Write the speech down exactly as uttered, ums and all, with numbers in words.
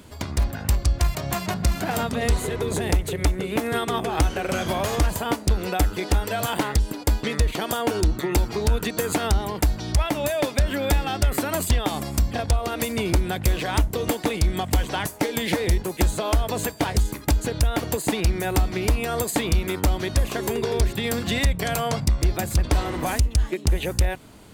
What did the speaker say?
Ela vem seduzente, menina malvada, rebola essa bunda que quando ela me deixa maluco, louco de tesão. Quando eu vejo ela dançando assim, ó, rebola menina que eu já tô no clima. Faz daquele jeito que só você faz, sentando por cima, ela me alucina. Então me deixa com gosto de um dia quero. E vai sentando, vai, que que eu quero.